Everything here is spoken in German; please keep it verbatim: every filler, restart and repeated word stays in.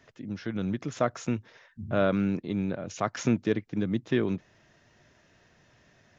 im schönen Mittelsachsen, mhm. ähm, in Sachsen direkt in der Mitte und